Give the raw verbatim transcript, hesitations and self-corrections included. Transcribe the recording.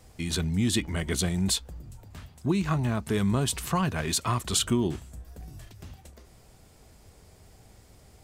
and music magazines. We hung out there most Fridays after school.